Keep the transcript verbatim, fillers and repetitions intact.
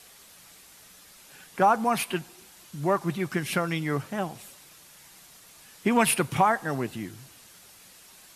God wants to work with you concerning your health. He wants to partner with you.